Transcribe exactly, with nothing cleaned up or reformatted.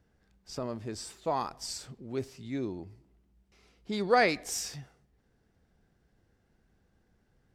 some of his thoughts with you. He writes,